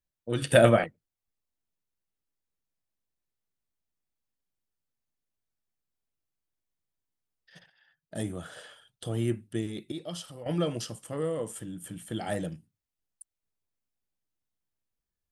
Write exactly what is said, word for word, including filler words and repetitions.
قلت ابعد. ايوه. طيب ايه اشهر عملة مشفرة في ال- في ال- في العالم؟